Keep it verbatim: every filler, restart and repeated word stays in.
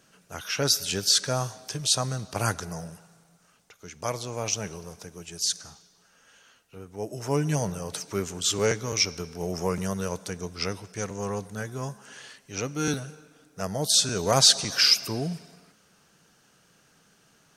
Na chrzest dziecka tym samym pragną czegoś bardzo ważnego dla tego dziecka. Żeby było uwolnione od wpływu złego, żeby było uwolnione od tego grzechu pierworodnego i żeby na mocy łaski chrztu